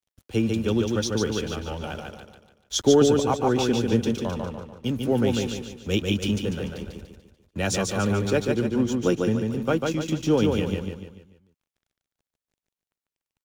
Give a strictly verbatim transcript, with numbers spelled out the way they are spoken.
Page Village Restoration on Long Island. Scores of operational vintage armor in formation, May eighteenth and nineteenth. Nassau County Executive Bruce Blakeman invites you to join him.